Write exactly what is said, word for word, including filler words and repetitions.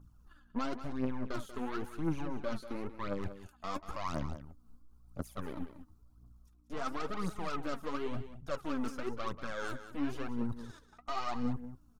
My opinion, best story, Fusion, best gameplay, uh, Prime. That's for me. Yeah, weapons story, definitely, definitely in the same boat there. Fusion, um,